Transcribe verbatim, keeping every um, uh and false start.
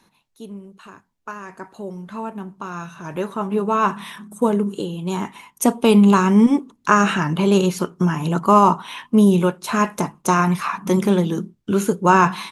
กินผักปลากระพงทอดน้ำปลาค่ะด้วยความที่ว่าครัวลุงเอเนี่ยจะเป็นร้านอาหารทะเลสดใหม่แล้วก็มีรสชาติจัดจ้านค่ะเต้นก็เลยรู้รู้สึกว่า